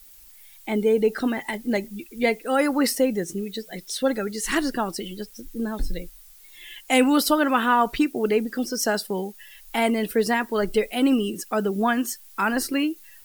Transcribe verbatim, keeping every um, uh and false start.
And they, they come at, like, like, oh, I always say this. And we just, I swear to God, we just had this conversation just in the house today. And we was talking about how people, they become successful. And then, for example, like their enemies are the ones, honestly,